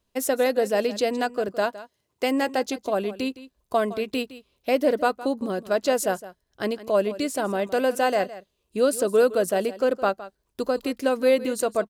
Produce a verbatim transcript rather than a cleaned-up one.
हे सगळे गजाली जेन्ना करता तेन्ना ताची कॉलिटी कॉन्टिटी हें धरपाक खूब म्हत्वाचें आसा आनी कॉलिटी सांबाळटलो जाल्यार ह्यो सगळ्यो गजाली करपाक तुका तितलो वेळ दिवचो पडटा.